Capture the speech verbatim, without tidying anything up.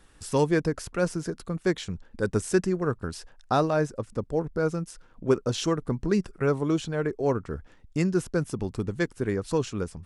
Soviet expresses its conviction that the city workers, allies of the poor peasants, will assure complete revolutionary order, indispensable to the victory of socialism.